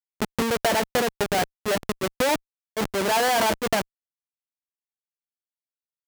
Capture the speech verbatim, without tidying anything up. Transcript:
de carácter rural. La situació empeorava ràpidament.